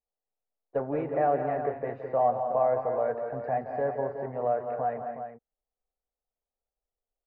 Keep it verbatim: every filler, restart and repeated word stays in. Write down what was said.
The Weird Al Yankovic song "Virus Alert" contains several similar claims.